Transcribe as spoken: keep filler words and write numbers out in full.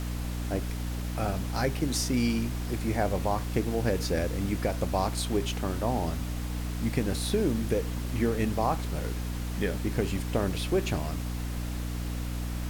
Like, um, I can see if you have a Vox-capable headset and you've got the Vox switch turned on, you can assume that you're in Vox mode. Yeah. Because you've turned a switch on.